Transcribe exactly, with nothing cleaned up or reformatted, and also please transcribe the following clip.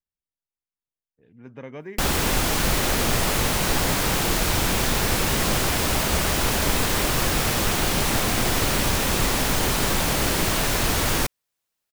للدرجه دي؟